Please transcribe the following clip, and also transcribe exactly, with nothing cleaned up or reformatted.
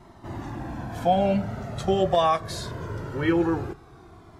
foam toolbox wielder